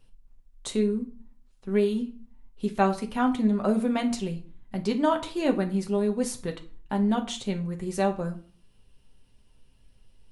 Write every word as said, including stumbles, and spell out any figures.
two, three. He felt he counting them over mentally, and did not hear when his lawyer whispered and nudged him with his elbow.